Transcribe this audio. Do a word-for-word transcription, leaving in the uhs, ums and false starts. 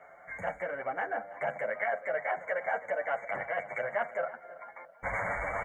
Cáscara de banana, cáscara, cáscara, cáscara, cáscara, cáscara, cáscara, cáscara.